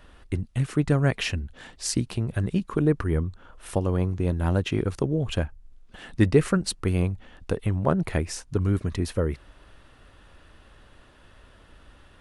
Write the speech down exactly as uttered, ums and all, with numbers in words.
in every direction, seeking an equilibrium following the analogy of the water. The difference being that in one case the movement is very